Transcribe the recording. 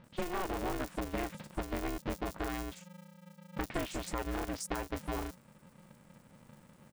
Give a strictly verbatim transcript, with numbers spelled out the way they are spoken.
He had a wonderful gift for giving people courage. The creatures had noticed that before.